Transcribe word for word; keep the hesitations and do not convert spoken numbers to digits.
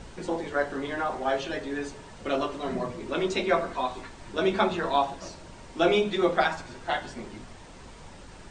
consulting is right for me or not. Why should I do this? But I'd love to learn more from you. Let me take you out for coffee. Let me come to your office. Let me do a practice, practice with you.